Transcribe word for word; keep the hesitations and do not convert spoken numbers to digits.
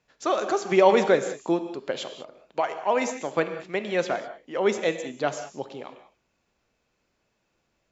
So because we always go and go to pet shops, right? But always for many years, right? It always ends in just walking out.